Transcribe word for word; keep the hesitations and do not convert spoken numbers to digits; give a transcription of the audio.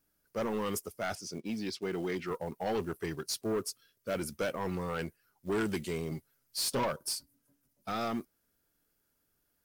BetOnline is the fastest and easiest way to wager on all of your favorite sports. That is BetOnline, where the game starts. Um,